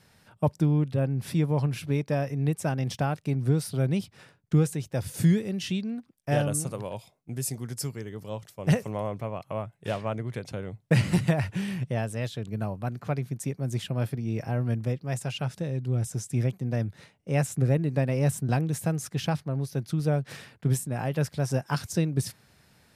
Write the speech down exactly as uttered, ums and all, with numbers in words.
ob du dann vier Wochen später in Nizza an den Start gehen wirst oder nicht. Du hast dich dafür entschieden. Ja, ähm, das hat aber auch ein bisschen gute Zurede gebraucht von, von Mama und Papa. Aber ja, war eine gute Entscheidung. Ja, sehr schön, genau. Wann qualifiziert man sich schon mal für die Ironman-Weltmeisterschaft? Du hast es direkt in deinem ersten Rennen, in deiner ersten Langdistanz geschafft. Man muss dazu sagen, du bist in der Altersklasse achtzehn bis